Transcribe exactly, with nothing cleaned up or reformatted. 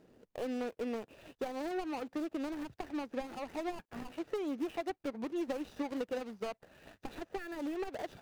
ان ان يعني انا لما قلت لك ان انا هفتح مزرعه او حاجه، هحس ان دي حاجه بتربطني زي الشغل كده بالظبط، فحتى انا ليه ما بقاش